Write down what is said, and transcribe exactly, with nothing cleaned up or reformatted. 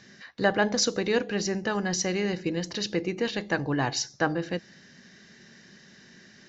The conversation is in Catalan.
La planta superior presenta una sèrie de finestres petites rectangulars, també fetes amb pedra.